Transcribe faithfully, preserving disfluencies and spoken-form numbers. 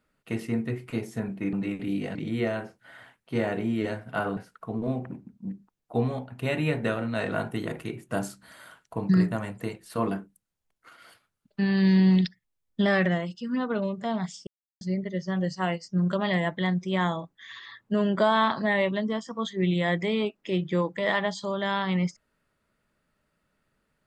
¿Qué sientes que sentirías? ¿Qué harías? ¿A dónde- ¿Cómo, cómo, qué harías de ahora en adelante ya que estás Mm, completamente sola? mm, la verdad es que es una pregunta demasiado interesante, ¿sabes? Nunca me la había planteado. Nunca me había planteado esa posibilidad de que yo quedara sola en este